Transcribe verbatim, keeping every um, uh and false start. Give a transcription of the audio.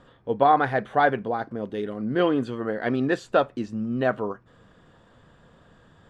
Obama had private blackmail data on millions of Americans. I mean, this stuff is never